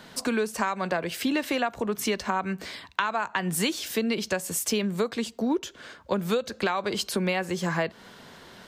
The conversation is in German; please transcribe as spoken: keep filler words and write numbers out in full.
ausgelöst haben und dadurch viele Fehler produziert haben. Aber an sich finde ich das System wirklich gut und wird, glaube ich, zu mehr Sicherheit